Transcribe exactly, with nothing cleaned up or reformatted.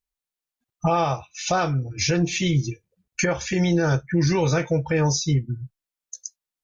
Ah! femme, jeune fille, cœur féminin toujours incompréhensible !